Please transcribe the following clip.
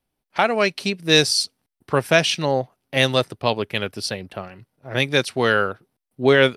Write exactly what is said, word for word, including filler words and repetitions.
how do I keep this professional and let the public in at the same time? I think that's where where